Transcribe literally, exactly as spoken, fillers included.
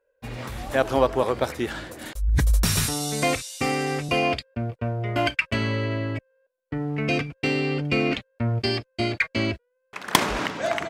Et après, on va pouvoir repartir.